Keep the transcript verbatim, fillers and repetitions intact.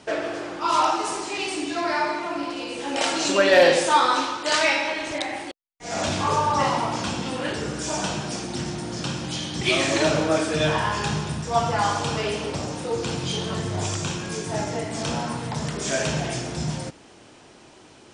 Oh, just a case and jewelry. I will come get you. Okay. Sweet as. Song. Don't worry, I'm going to turn it. Oh. Locked out. Wait. Okay.